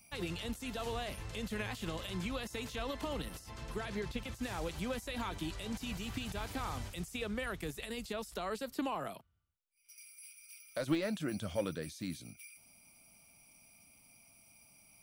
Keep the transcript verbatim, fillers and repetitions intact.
N C double A, international, and U S H L opponents. Grab your tickets now at U S A Hockey N T D P dot com and see America's N H L stars of tomorrow. As we enter into holiday season,